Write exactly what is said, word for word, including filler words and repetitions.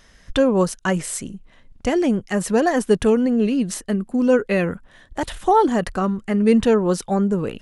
The water was icy, telling, as well as the turning leaves and cooler air, that fall had come and winter was on the way.